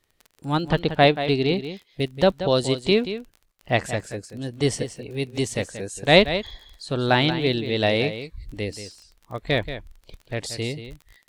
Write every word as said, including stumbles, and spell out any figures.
one thirty-five degree with the positive x-axis, this with this axis, right? So line will be like this. Okay, let's see.